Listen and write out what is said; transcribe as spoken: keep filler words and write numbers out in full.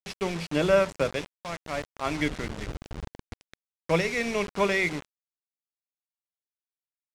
Richtung schnelle Verwendbarkeit angekündigt. Kolleginnen und Kollegen,